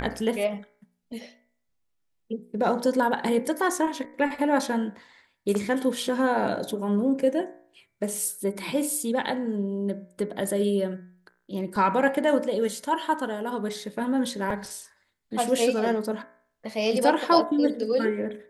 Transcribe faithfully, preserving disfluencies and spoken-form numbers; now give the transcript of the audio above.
هتلف اوكي. تلف بقى وبتطلع بقى، هي بتطلع صراحة شكلها حلو عشان يعني خالته وشها صغنون كده. بس تحسي بقى ان بتبقى زي يعني كعبرة كده، وتلاقي وش طرحة طالع لها وش، فاهمة؟ مش العكس، مش وش طالع له حرفيا طرحة. دي تخيلي بقى طرحة وفي الطبقتين وش دول، صغير.